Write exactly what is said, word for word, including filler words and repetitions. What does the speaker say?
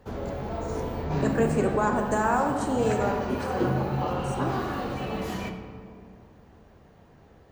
Eu prefiro guardar o dinheiro à vista na poupança